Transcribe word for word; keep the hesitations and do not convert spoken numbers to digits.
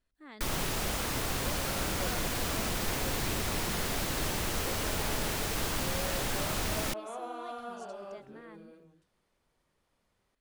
and face some likeness to a dead man.